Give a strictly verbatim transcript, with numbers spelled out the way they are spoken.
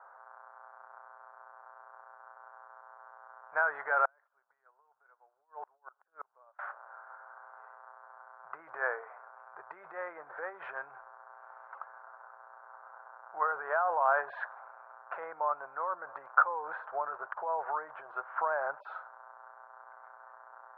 Now you gotta actually be a little bit of a World War Two buff. D-Day. The D-Day invasion, where the Allies came on the Normandy coast, one of the twelve regions of France,